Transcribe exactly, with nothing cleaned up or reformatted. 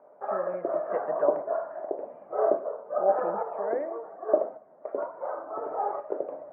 Julie has just set the dog walking through.